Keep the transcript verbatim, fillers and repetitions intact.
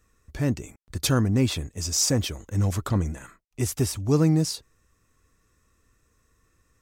Pending, determination is essential in overcoming them. It's this willingness